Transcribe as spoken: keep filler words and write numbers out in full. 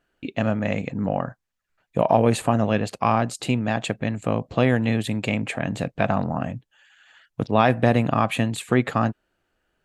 M M A, and more. You'll always find the latest odds, team matchup info, player news, and game trends at BetOnline. With live betting options, free content,